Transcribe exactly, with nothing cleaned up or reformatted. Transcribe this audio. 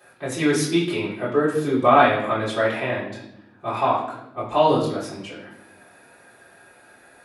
As he was speaking, a bird flew by upon his right hand, a hawk, Apollo's messenger.